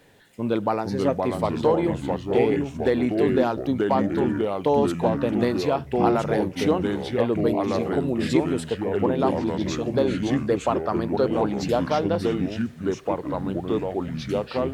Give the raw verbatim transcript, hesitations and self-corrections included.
donde el balance es satisfactorio, eh, delitos de alto impacto, todos con tendencia a la reducción en los veinticinco municipios que componen la jurisdicción del Departamento de Policía Caldas.